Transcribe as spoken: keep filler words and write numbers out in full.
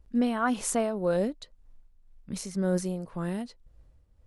"May I say a word?" Missus Mosey inquired.